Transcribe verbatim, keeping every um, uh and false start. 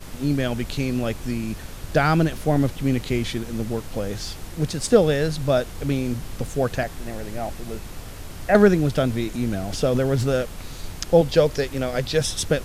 email became like the dominant form of communication in the workplace, which it still is, but I mean, before text and everything else, it was everything was done via email. So there was the old joke that, you know, I just spent